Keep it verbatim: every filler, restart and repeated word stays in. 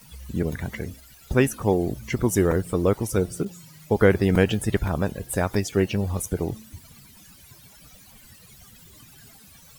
Yuin Country. Please call triple zero for local services or go to the emergency department at Southeast Regional Hospital.